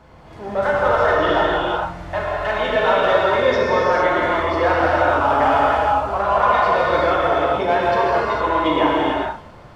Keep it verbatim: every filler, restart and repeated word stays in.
Bahkan kalau saya bilang, N I dan A J M ini sebuah tragedi kemanusiaan dalam agama. Orang-orang yang sudah bergabung dihancurkan ekonominya.